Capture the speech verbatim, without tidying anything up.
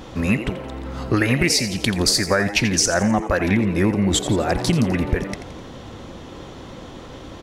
Minto. Lembre-se de que você vai utilizar um aparelho neuromuscular que não lhe pertence.